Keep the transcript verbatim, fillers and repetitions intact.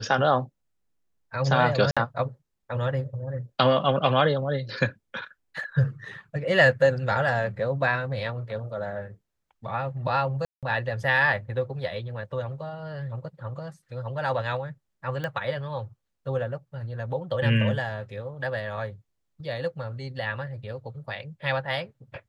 Sao nữa không? À, ông nói đi, Sao ông kiểu nói đi. sao? Ông ông nói đi, ông nói đi. Ông ông ông nói đi, ông nói đi. Ý là tên bảo là kiểu ba mẹ ông kiểu gọi là bỏ bỏ ông với bà đi làm xa ấy. Thì tôi cũng vậy, nhưng mà tôi không có không có không có kiểu không có lâu bằng ông á. Ông tới lớp bảy rồi đúng không? Tôi là lúc hình như là bốn tuổi Ừ. năm tuổi là kiểu đã về rồi. Vậy lúc mà đi làm á thì kiểu cũng khoảng hai ba tháng,